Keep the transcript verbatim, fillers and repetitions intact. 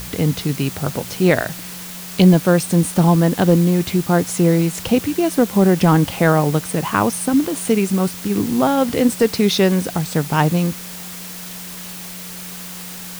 into the purple tier. In the first installment of a new two-part series, K P B S reporter John Carroll looks at how some of the city's most beloved institutions are surviving